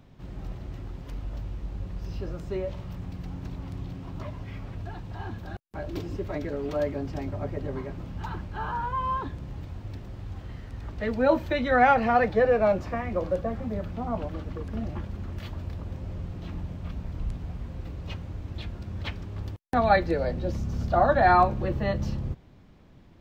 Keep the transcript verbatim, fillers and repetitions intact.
She doesn't see it. Alright, let me just see if I can get her leg untangled. Okay, there we go. They will figure out how to get it untangled, but that can be a problem at the beginning. How I do it, just start out with it